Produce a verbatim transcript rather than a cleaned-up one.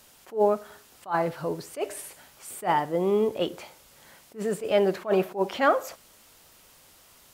four, five, hold six, seven, eight. This is the end of twenty-four counts.